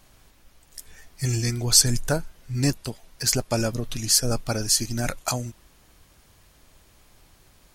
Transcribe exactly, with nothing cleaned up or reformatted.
En lengua celta, "neto" es la palabra utilizada para designar a un